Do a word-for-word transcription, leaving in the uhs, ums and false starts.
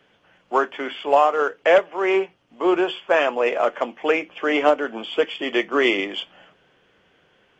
were to slaughter every Buddhist family a complete three hundred sixty degrees,